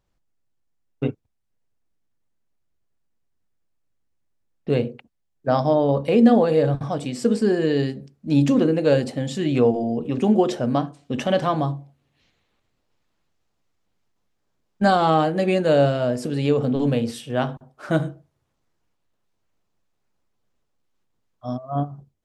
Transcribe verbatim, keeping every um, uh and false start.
对对，然后诶，那我也很好奇，是不是你住的那个城市有有中国城吗？有 Chinatown 吗？那那边的是不是也有很多美食啊？啊，